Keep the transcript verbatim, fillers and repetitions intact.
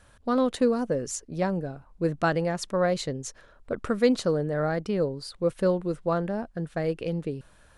One or two others, younger, with budding aspirations, but provincial in their ideals, were filled with wonder and vague envy.